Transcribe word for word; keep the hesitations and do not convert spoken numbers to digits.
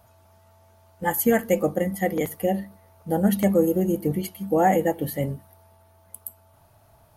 Nazioarteko prentsari esker, Donostiako irudi turistikoa hedatu zen.